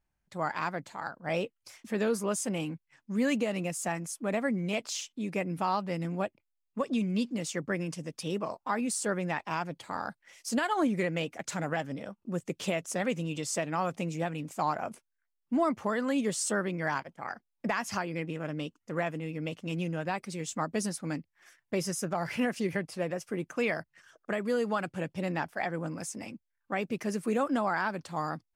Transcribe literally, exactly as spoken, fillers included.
to our avatar, right? For those listening, really getting a sense, whatever niche you get involved in and what what uniqueness you're bringing to the table. Are you serving that avatar? So not only are you going to make a ton of revenue with the kits and everything you just said and all the things you haven't even thought of, more importantly, you're serving your avatar. That's how you're going to be able to make the revenue you're making. And you know that because you're a smart businesswoman. Basis of our interview here today, that's pretty clear. But I really want to put a pin in that for everyone listening, right? Because if we don't know our avatar,